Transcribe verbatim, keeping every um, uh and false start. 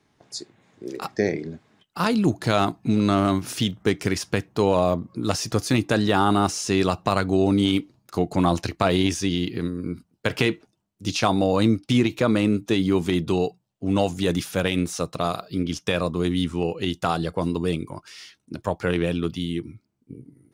Sì, di retail. Hai, Luca, un feedback rispetto alla situazione italiana, se la paragoni co- con altri paesi? Perché, diciamo, empiricamente io vedo un'ovvia differenza tra Inghilterra, dove vivo, e Italia quando vengo, proprio a livello di